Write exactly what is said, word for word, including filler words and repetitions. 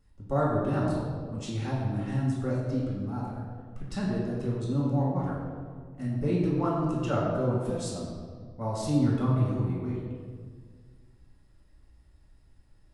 The barber damsel, when she had him a hand's breadth deep in lather, pretended that there was no more water, and bade the one with the jug go and fetch some, while Señor Don Quixote waited.